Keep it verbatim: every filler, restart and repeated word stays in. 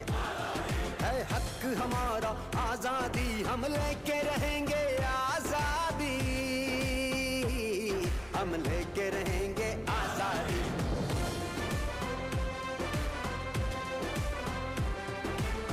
है हक हमारा आजादी, हम लेके रहेंगे आजादी, हम लेके रहेंगे आजादी।